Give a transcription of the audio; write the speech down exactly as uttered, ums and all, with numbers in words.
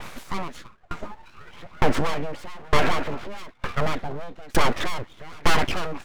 finish. That's why you said I got to feel. I'm at the weakest I've touched. I gotta come